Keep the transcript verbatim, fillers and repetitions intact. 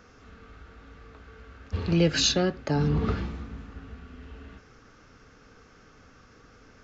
левша танк